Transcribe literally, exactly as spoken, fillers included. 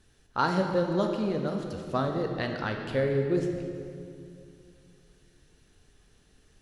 I have been lucky enough to find it, and I carry it with me.